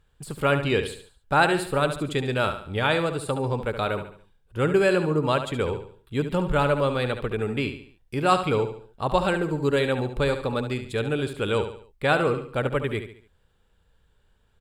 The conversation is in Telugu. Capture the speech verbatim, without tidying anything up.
ఫ్రాంటియర్స్ పారిస్, ఫ్రాన్స్కు చెందిన న్యాయవాద సమూహం ప్రకారం, రెండు వేల మూడు మార్చిలో యుద్ధం ప్రారంభమైనప్పటి నుండి ఇరాక్లో అపహరణకు గురైన ముప్పై ఒక్క మంది జర్నలిస్టులలో కారోల్ కడపటి వ్యక్తి.